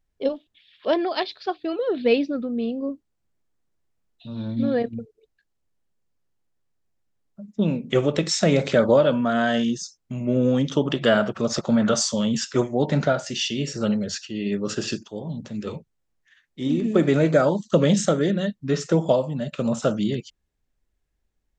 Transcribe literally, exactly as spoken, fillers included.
Eu, eu não- acho que só fui uma vez no domingo. Não Hum, lembro. Sim, eu vou ter que sair aqui agora, mas muito obrigado pelas recomendações. Eu vou tentar assistir esses animes que você citou, entendeu? E foi Uhum. bem legal também saber, né, desse teu hobby, né, que eu não sabia.